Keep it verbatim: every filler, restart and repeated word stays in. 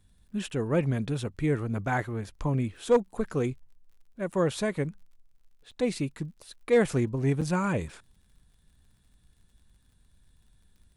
Mister Redmond disappeared from the back of his pony so quickly that for a second Stacy could scarcely believe his eyes.